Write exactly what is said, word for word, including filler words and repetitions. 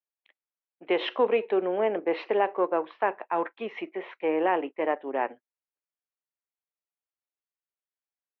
Deskubritu nuen bestelako gauzak aurki zitezkeela literaturan.